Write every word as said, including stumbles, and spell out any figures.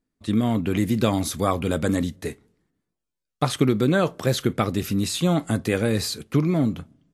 sentiment de l'évidence, voire de la banalité. Parce que le bonheur, presque par définition, intéresse tout le monde.